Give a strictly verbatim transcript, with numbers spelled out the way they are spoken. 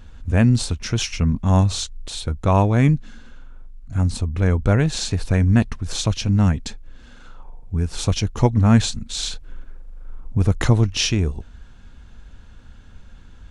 Then Sir Tristram asked Sir Gawaine and Sir Bleoberis if they met with such a knight, with such a cognizance, with a covered shield.